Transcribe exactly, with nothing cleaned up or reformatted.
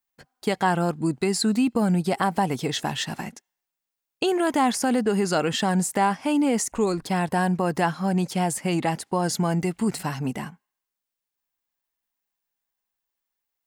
که قرار بود به زودی بانوی اول کشور شود. این را در سال دو هزار و شانزده حین اسکرول کردن با دهانی که از حیرت بازمانده بود فهمیدم.